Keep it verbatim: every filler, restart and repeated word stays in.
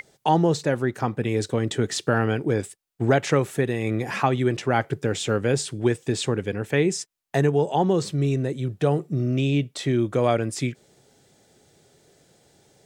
almost every company is going to experiment with retrofitting how you interact with their service with this sort of interface. And it will almost mean that you don't need to go out and see